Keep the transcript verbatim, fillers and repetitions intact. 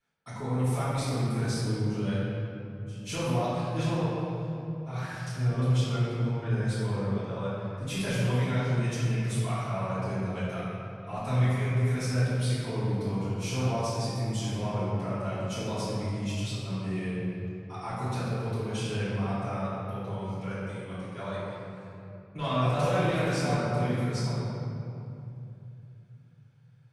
Ako oni fakt mi z toho vykresľujú, že, že čo vlá... Vieš, lebo... Ach, ja rozmýšľam, ako to mohol byť aj nespoilerovať, ale ty čítaš v novinách, že niečo niekto spáchal, ale to je jedna veta. Ale tam vykresľujú aj tú psychológiu toho, že čo vlastne si ty musíš v hlave upratať, čo vlastne vidíš, čo sa tam deje a ako ťa to potom ešte máta potom predtým a tak ďalej. No ale to je vykresľané, to je vykresľané.